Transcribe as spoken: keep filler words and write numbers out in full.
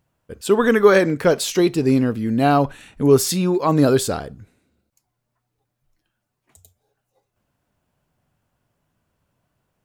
So we're going to go ahead and cut straight to the interview now, and we'll see you on the other side.